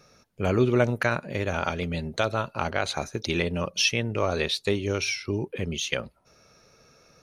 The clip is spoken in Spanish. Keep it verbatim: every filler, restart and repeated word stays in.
La luz blanca era alimentada a gas acetileno, siendo a destellos su emisión.